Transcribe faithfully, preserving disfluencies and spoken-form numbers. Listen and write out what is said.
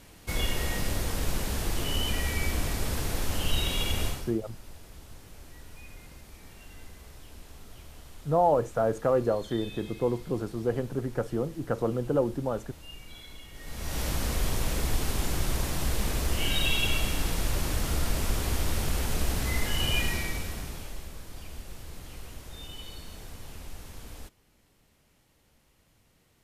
Sí, no, está descabellado, sí, entiendo todos los procesos de gentrificación y casualmente la última vez que...